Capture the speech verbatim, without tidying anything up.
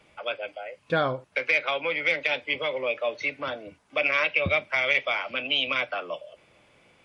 เอาว่าซั่นไปเจ้าแต่แต่เขามาอยู่เวียงจันทน์ปีพ.หนึ่งร้อยเก้าสิบมานี่ปัญหาเกี่ยวกับค่าไฟฟ้ามันมีมาตลอด